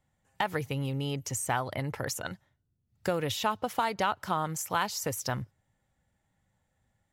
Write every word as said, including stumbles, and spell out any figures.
Everything you need to sell in person. Go to shopify.com slash system.